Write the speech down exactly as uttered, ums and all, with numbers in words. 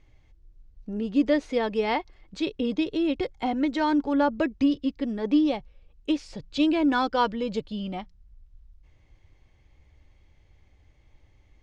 मिगी दस्सेआ गेआ ऐ जे एह्दे हेठ ऐमज़ान कोला बड्डी इक नदी ऐ। एह् सच्चें गै नाकाबले जकीन ऐ!